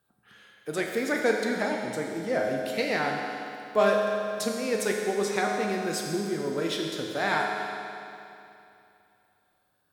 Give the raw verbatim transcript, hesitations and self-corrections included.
It's like things like that do happen. It's like, yeah, you can, but to me, it's like what was happening in this movie in relation to that